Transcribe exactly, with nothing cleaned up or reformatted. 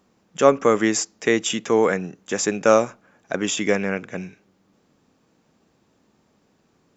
John Purvis Tay Chee Toh and Jacintha Abisheganaden